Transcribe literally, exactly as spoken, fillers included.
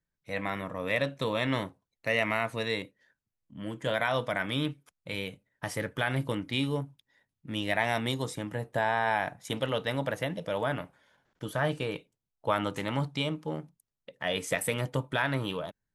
Hermano Roberto, bueno, esta llamada fue de mucho agrado para mí. Eh, hacer planes contigo, mi gran amigo siempre está, siempre lo tengo presente, pero bueno, tú sabes que cuando tenemos tiempo, ahí se hacen estos planes y bueno.